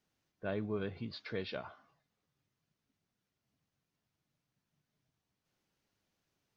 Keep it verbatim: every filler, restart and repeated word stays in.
They were his treasure.